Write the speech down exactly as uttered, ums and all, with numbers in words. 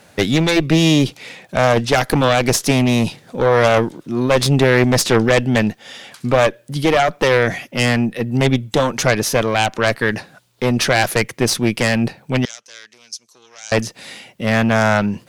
You may be uh, Giacomo Agostini or a legendary Mister Redman, but you get out there and maybe don't try to set a lap record in traffic this weekend when you're out there doing some cool rides. And um,